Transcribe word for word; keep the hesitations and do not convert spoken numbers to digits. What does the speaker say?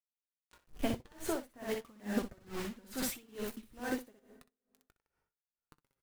El paso está decorado por numerosos cirios y flores de